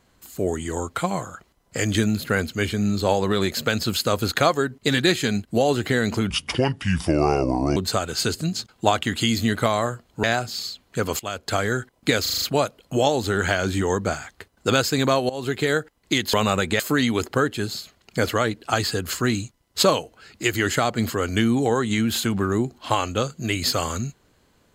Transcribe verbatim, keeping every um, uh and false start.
for your car. Engines, transmissions, all the really expensive stuff is covered. In addition, Walser Care includes twenty-four hour roadside assistance, lock your keys in your car, gas, you have a flat tire. Guess what? Walser has your back. The best thing about Walser Care, it's run out of gas free with purchase. That's right, I said free. So, if you're shopping for a new or used Subaru, Honda, Nissan,